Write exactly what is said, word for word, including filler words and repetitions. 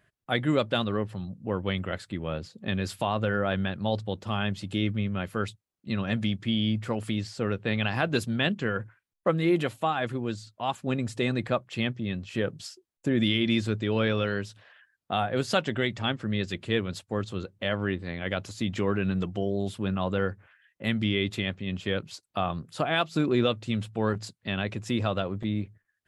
I grew up down the road from where Wayne Gretzky was, and his father I met multiple times. He gave me my first, you know, M V P trophies sort of thing. And I had this mentor from the age of five who was off winning Stanley Cup championships through the eighties with the Oilers. Uh, it was such a great time for me as a kid when sports was everything. I got to see Jordan and the Bulls win all their N B A championships. Um, so I absolutely love team sports, and I could see how that would be